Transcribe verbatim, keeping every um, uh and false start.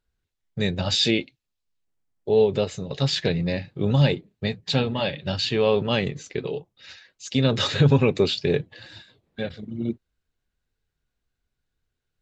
ね、梨を出すのは確かにね、うまい。めっちゃうまい。梨はうまいですけど、好きな食べ物として、ね、フルー